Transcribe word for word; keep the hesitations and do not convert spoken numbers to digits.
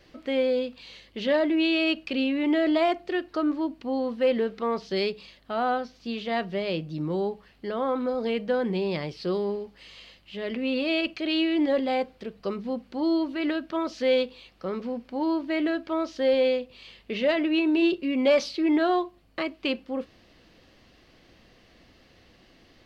Je lui écris une lettre comme vous pouvez le penser. Oh, si j'avais dix mots, l'on m'aurait donné un seau. Je lui écris une lettre comme vous pouvez le penser, comme vous pouvez le penser. Je lui mis une S, une O, un T pour